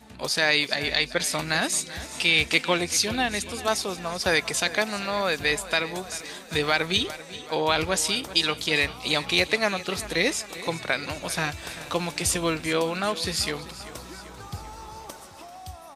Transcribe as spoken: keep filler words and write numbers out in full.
O sea, hay, hay, hay personas que, que coleccionan estos vasos, ¿no? O sea, de que sacan uno de, de Starbucks de Barbie o algo así y lo quieren. Y aunque ya tengan otros tres, compran, ¿no? O sea, como que se volvió una obsesión.